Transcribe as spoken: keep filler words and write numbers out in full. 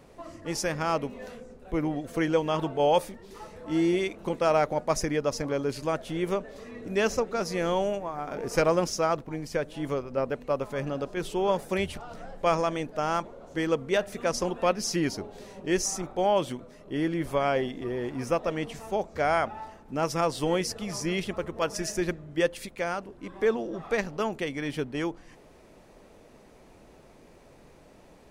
encerrado pelo Frei Leonardo Boff, e contará com a parceria da Assembleia Legislativa. E nessa ocasião será lançado, por iniciativa da deputada Fernanda Pessoa, a Frente Parlamentar pela Beatificação do Padre Cícero. Esse simpósio ele vai é, exatamente focar nas razões que existem para que o Padre Cícero seja beatificado e pelo o perdão que a Igreja deu